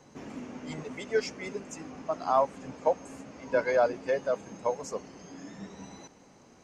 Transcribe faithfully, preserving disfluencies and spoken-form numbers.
In Videospielen zielt man auf den Kopf, in der Realität auf den Torso.